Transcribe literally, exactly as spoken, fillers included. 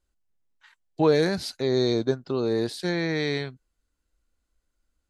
Puedes, eh, dentro de ese